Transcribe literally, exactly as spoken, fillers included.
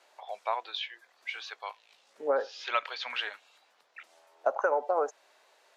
Rempart dessus, je sais pas. Ouais. C'est l'impression que j'ai. Après Rempart,